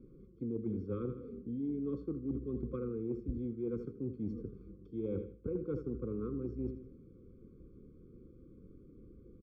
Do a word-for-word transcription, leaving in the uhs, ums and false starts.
que mobilizaram, e nosso orgulho quanto paranaense de ver essa conquista, que é para a educação do Paraná, mas em